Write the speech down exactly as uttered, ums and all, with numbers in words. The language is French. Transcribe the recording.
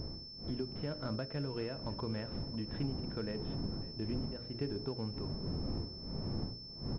Il obtient un baccalauréat en commerce du Trinity College de l'Université de Toronto.